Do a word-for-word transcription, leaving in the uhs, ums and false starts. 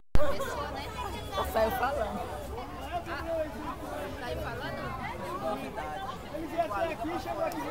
pessoa, né? Só saiu falando. Ah, saiu falando? Novidade. Ele veio até aqui e chegou aqui.